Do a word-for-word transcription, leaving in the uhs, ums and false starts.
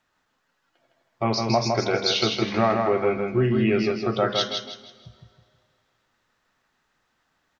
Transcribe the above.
Most muscadets should be drunk within three years of production.